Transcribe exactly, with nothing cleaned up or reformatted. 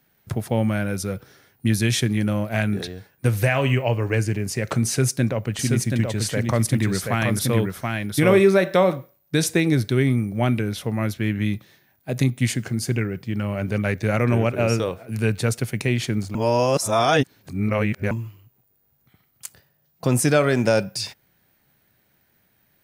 performer and as a musician, you know, and yeah, yeah. the value of a residency, a consistent opportunity consistent to just like constantly just, refine. Like, constantly so, refine. So, you know, he was like, dog, this thing is doing wonders for Mars Baby. I think you should consider it, you know. And then like, I don't know what else, the justifications. Oh, sorry. No, yeah. Considering that